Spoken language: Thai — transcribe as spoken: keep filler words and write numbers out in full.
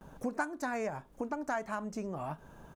คุณตั้งใจอ่ะคุณตั้งใจทำจริงเหรอ